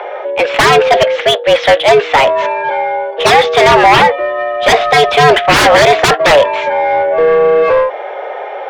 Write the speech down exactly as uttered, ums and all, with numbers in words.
and scientific sleep research insights. Curious to know more? Just stay tuned for our latest updates.